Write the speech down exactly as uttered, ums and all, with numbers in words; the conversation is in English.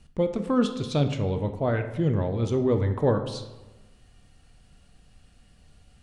But the first essential of a quiet funeral is a willing corpse.